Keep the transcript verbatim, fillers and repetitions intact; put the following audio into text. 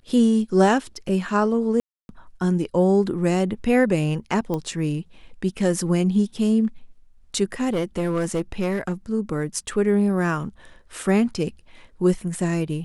He left a hollow limb on the old red pearmain apple tree because when he came to cut it, there was a pair of bluebirds twittering around, frantic with anxiety.